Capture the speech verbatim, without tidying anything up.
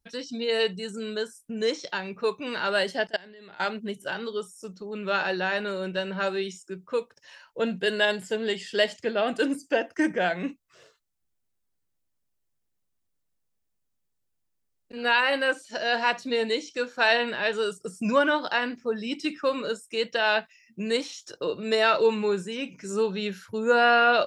Wollte ich mir diesen Mist nicht angucken, aber ich hatte an dem Abend nichts anderes zu tun, war alleine und dann habe ich es geguckt und bin dann ziemlich schlecht gelaunt ins Bett gegangen. Nein, das äh, hat mir nicht gefallen. Also es ist nur noch ein Politikum. Es geht da nicht mehr um Musik, so wie früher.